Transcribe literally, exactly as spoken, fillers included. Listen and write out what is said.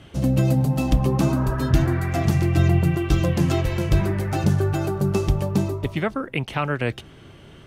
If you've ever encountered a